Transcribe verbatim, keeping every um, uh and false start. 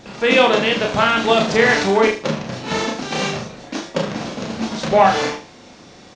Field and into Pine Bluff territory. Spartan